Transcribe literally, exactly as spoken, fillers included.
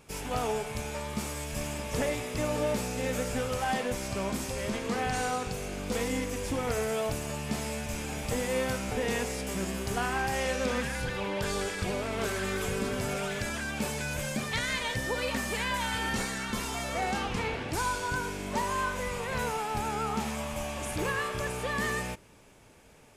Slow. Take a look at the kaleidoscope spinning round, make it twirl in this kaleidoscope world. And it's who you can. Every color, every hue, it's represent.